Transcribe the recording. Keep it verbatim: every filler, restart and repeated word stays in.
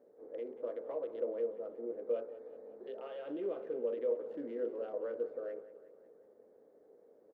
Right? So I could probably get away with not doing it, but I, I knew I couldn't let it go for two years without registering.